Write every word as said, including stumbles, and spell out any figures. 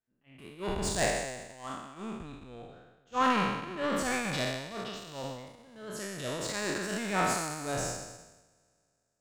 and your perspective on joining the military in general, or just involvement in the military in general, because I do have some U S